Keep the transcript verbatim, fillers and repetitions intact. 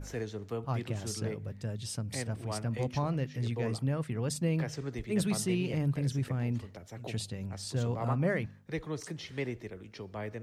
să rezolvăm virusurile so, but uh, just some stuff we stumble upon that, as you guys know, if you're listening, things we see and things we find interesting. So, uh, Mary, recunoscând și meritele lui Joe Biden,